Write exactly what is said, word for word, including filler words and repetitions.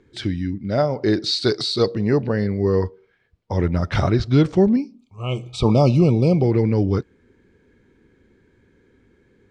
to you, now it sets up in your brain, well, are the narcotics good for me? Right. So now you in limbo, don't know what